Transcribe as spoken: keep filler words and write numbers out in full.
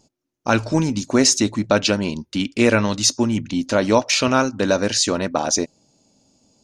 Alcuni di questi equipaggiamenti erano disponibili tra gli optional della versione base.